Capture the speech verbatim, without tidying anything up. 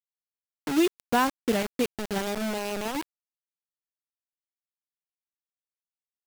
Which bus should I take to Jalan Mayaanam?